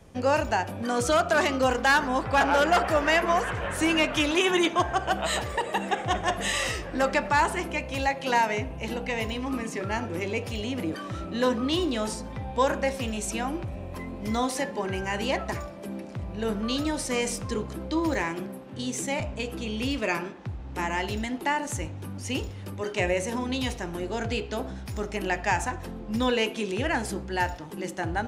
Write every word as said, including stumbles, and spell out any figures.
Engorda, nosotros engordamos cuando lo comemos sin equilibrio. Lo que pasa es que aquí la clave es lo que venimos mencionando, es el equilibrio. Los niños, por definición, no se ponen a dieta. Los niños se estructuran y se equilibran para alimentarse, ¿sí? Porque a veces un niño está muy gordito porque en la casa no le equilibran su plato, le están dando